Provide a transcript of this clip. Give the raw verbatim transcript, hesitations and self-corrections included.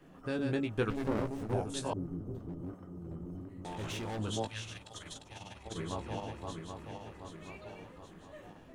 Then many bitter thoughts, and she almost lost.